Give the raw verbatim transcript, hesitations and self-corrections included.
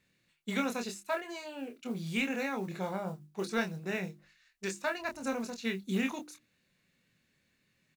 이거는 사실 스탈린을 좀 이해를 해야 우리가 볼 수가 있는데 이제 스탈린 같은 사람은 사실 일국